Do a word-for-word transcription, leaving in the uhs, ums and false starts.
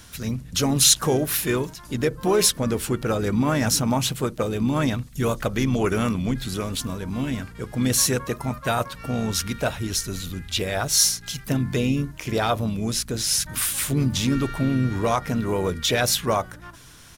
John Schofield. E depois, quando eu fui para a Alemanha, essa mostra foi para a Alemanha, e eu acabei morando muitos anos na Alemanha, eu comecei a ter contato com os guitarristas do jazz, que também criavam músicas fundindo com rock and roll, jazz rock.